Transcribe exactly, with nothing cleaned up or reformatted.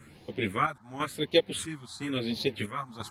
ao privado, mostra que é possível sim nós incentivarmos as